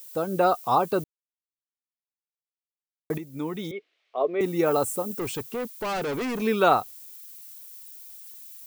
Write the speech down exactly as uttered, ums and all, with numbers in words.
ತಂಡ ಆಟದ ಆಡಿದ್ನೋಡಿ ಅಮೇಲಿಯಾಳ ಸಂತೋಷಕ್ಕೆ ಪಾರವೇ ಇರ್ಲಿಲ್ಲ.